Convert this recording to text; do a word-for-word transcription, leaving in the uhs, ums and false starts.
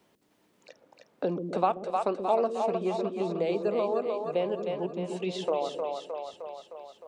In kwart fan alle Friezen yn Nederlân wennet bûten Fryslân.